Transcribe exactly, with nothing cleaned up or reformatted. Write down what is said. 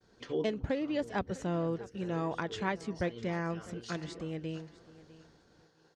In previous episodes, you know, I tried to break down some understanding